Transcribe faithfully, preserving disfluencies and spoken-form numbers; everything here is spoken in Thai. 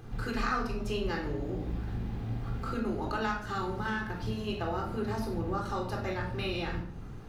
คือถ้าเอาจริงๆอะหนูคือหนูก็รักเขามากกับพี่แต่ว่าคือถ้าสมมติว่าเขาจะไปรักเมย์อะ